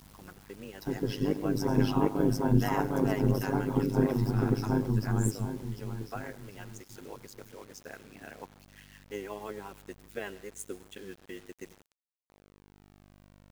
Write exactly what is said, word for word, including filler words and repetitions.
Zeige Schnecken seine Schnecken seine Schnecken seine Gestaltungsweise. Jordvärmning är sexologiska frågeställningar och jag har ju haft ett väldigt stort utbyte till